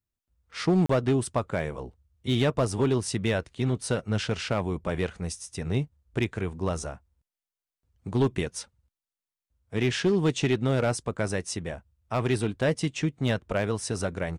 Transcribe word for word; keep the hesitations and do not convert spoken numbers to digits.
Шум воды успокаивал, и я позволил себе откинуться на шершавую поверхность стены, прикрыв глаза. Глупец. Решил в очередной раз показать себя, а в результате чуть не отправился за грань